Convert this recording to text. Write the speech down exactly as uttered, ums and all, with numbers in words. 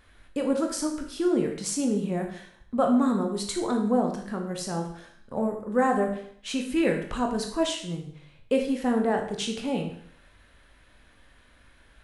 It would look so peculiar to see me here, but Mamma was too unwell to come herself, or rather, she feared Papa's questioning if he found out that she came.